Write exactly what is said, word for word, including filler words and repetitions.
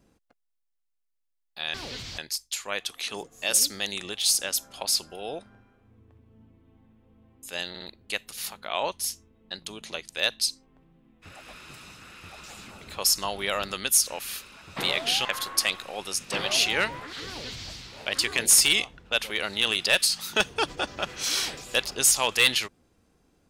And, and try to kill as many liches as possible. Then get the fuck out and do it like that. Because now we are in the midst of the action. I have to tank all this damage here. Right, you can see that we are nearly dead. That is how dangerous.